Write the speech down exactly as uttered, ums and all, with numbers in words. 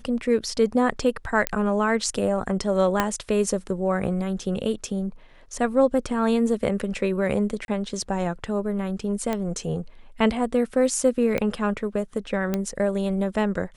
American troops did not take part on a large scale until the last phase of the war in nineteen eighteen. Several battalions of infantry were in the trenches by October nineteen seventeen, and had their first severe encounter with the Germans early in November.